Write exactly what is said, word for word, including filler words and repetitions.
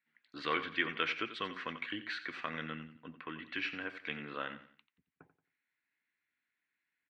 sollte die Unterstützung von Kriegsgefangenen und politischen Häftlingen sein.